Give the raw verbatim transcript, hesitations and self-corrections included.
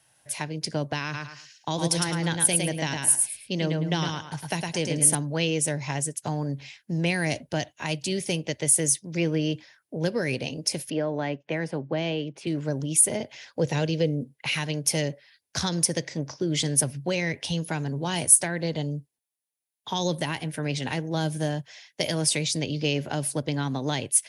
having to go back all the, all the time, time, not, not saying, saying that that's, you know, you know not, not effective, effective in, in some ways or has its own merit. But I do think that this is really liberating to feel like there's a way to release it without even having to come to the conclusions of where it came from and why it started and all of that information. I love the, the illustration that you gave of flipping on the lights.